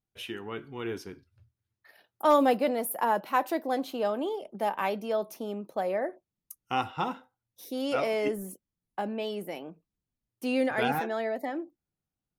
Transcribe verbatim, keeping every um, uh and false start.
this year? What what is it? Oh my goodness, uh, Patrick Lencioni, the ideal team player. Uh huh. He oh, is he, amazing. Do you are that, you familiar with him?